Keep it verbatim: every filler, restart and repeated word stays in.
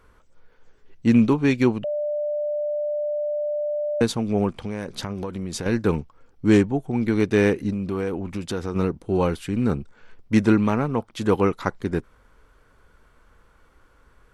인도 외교부도 성공을 통해 장거리 미사일 등 외부 공격에 대해 인도의 우주 자산을 보호할 수 있는 믿을 만한 억지력을 갖게 됐다.